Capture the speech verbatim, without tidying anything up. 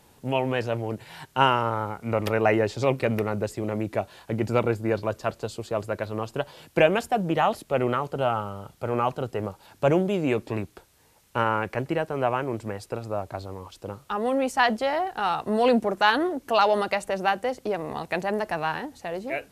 molt més amunt. Uh, doncs res, Laia, això és el que han donat de si una mica aquests darrers dies les xarxes socials de casa nostra, però hem estat virals per un altre, per un altre tema, per un videoclip uh, que han tirat endavant uns mestres de casa nostra. Amb un missatge uh, molt important, clau amb aquestes dates i amb el que ens hem de quedar, eh, Sergi?